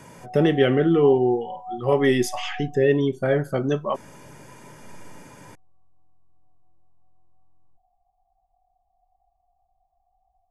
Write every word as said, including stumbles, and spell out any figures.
التاني بيعمل له اللي هو بيصحيه تاني، فاهم؟ فبنبقى